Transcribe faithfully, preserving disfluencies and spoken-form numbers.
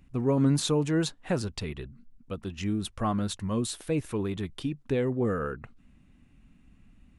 The Roman soldiers hesitated, but the Jews promised most faithfully to keep their word.